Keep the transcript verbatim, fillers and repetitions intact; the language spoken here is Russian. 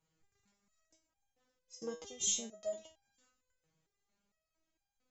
смотрящая вдаль.